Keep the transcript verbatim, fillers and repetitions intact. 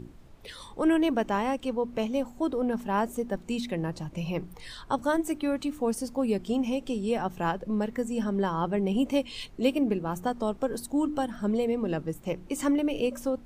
उन्होंने बताया कि वो पहले खुद उन अफराद से तफ्तीश करना चाहते हैं। अफगान सिक्योरिटी फोर्सेस को यकीन है कि ये अफराद मरकजी हमला आवर नहीं थे, लेकिन बिलवास्ता तौर पर स्कूल पर हमले में मुलव्विस थे। इस हमले में एक सौ